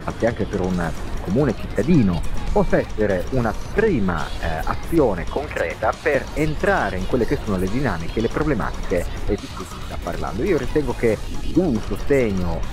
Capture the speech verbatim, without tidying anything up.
infatti anche per un comune cittadino, possa essere una prima eh, azione concreta per entrare in quelle che sono le dinamiche e le problematiche di cui si sta parlando. Io ritengo che un sostegno